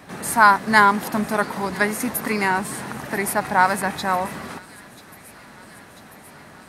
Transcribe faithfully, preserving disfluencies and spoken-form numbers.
sa nám v tomto roku dvetisíctrinásť, ktorý sa práve začal,